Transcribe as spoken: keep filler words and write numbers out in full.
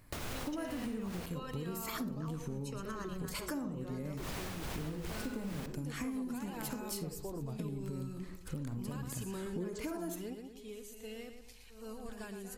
꼬마들 이렇게 머리 싹 넘기고 뭐 색감은 머리에 특이한 어떤 하얀색 셔츠 입은 그런 남자입니다. 원래 태어났을